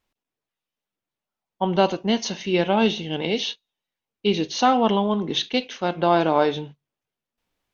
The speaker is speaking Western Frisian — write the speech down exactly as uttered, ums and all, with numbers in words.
Omdat it net sa fier reizgjen is, is it Sauerlân geskikt foar deireizen.